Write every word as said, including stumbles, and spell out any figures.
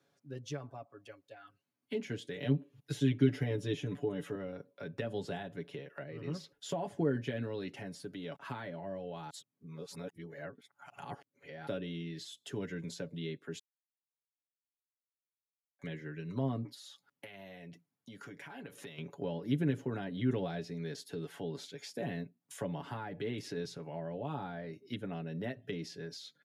the jump up or jump down. Interesting. And this is a good transition point for a, a devil's advocate, right? Mm-hmm. Is software generally tends to be a high R O I. Most of you yeah. studies two hundred seventy-eight percent measured in months. And you could kind of think, well, even if we're not utilizing this to the fullest extent, from a high basis of R O I, even on a net basis,